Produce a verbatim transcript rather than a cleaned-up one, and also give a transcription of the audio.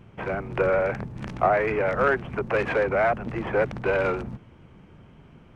And uh, I uh, urged that they say that, and he said, uh,